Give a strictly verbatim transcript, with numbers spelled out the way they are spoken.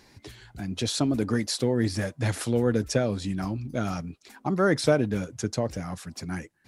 and just some of the great stories that that Florida tells. You know, um, I'm very excited to to talk to Alfred tonight.